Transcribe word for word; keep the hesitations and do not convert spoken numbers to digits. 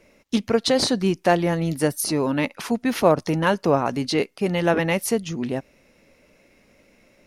Il processo di italianizzazione fu più forte in Alto Adige che nella Venezia Giulia.